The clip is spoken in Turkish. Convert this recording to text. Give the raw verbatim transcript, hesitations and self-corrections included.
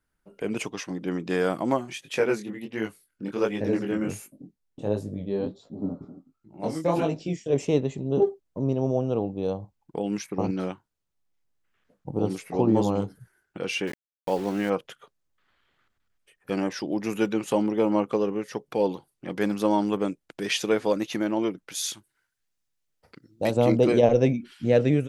Benim de çok hoşuma gidiyor midye ya. Ama işte çerez gibi gidiyor. Ne kadar yediğini Çerez gibi. bilemiyorsun. Çerez gibi gidiyor, evet. Ama Eskiden var güzel. iki üç lira bir şeydi, şimdi minimum on lira oldu ya. Olmuştur on lira. O biraz Olmuştur, koyuyor olmaz mı? maalesef. Her şey pahalanıyor artık. Yani şu ucuz dediğim hamburger markaları böyle çok pahalı. Ya benim zamanımda ben beş liraya falan iki menü alıyorduk biz. Yani Big zaman King ve yerde yerde yüz